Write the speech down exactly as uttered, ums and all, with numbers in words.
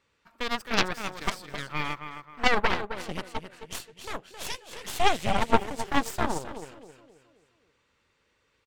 That's kind of a suggestion here. No, wait, wait, she hits, she hits, she hits. No, she, she, she, she, she, she, she, she, she, she, she, she,